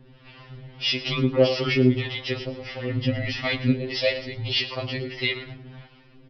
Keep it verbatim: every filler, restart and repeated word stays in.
Checking across social media details of a foreign terrorist fighter, the site of the initial contact with him.